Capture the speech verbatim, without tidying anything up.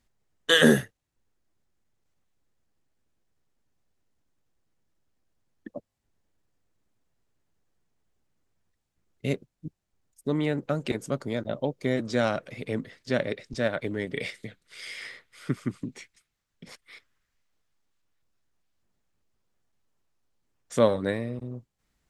え、宇都宮案件、つばくんやな。OK。じゃあ、え、じゃあ、えじゃあ エムエー で。そうね。